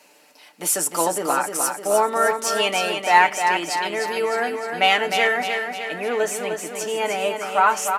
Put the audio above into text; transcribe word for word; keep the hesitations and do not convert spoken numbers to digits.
This is Goldilocks, former T N A backstage interviewer, manager, and you're listening to T N A Cross